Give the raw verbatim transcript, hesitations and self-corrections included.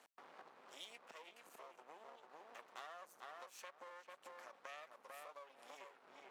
Ye paid for the wool and asked the shepherd to come back the following year.